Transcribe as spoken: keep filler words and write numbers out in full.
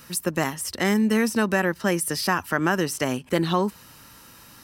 the best, and there's no better place to shop for Mother's Day than Whole